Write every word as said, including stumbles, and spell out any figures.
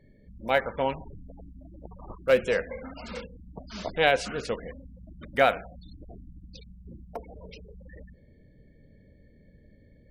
microphone right there. Yeah, it's, it's okay. Got it.